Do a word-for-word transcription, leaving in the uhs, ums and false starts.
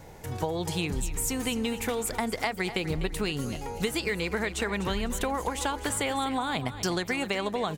Bold hues, soothing neutrals, and everything in between. Visit your neighborhood Sherwin-Williams store or shop the sale online. Delivery available on